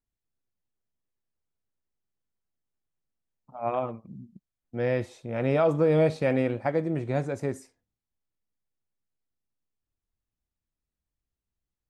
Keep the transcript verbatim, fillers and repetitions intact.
اه ماشي، يعني قصدي ماشي، يعني الحاجة دي مش جهاز أساسي.